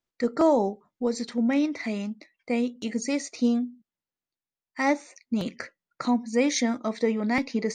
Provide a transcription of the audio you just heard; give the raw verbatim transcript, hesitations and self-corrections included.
The goal was to maintain the existing ethnic composition of the United States.